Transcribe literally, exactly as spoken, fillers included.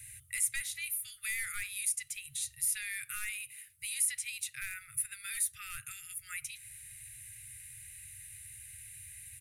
especially for where I used to teach. So I used to teach um, for the most part of my teaching.